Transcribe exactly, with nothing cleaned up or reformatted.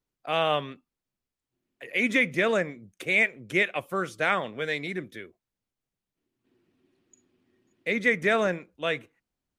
Um, A J Dillon can't get a first down when they need him to. A J Dillon, like,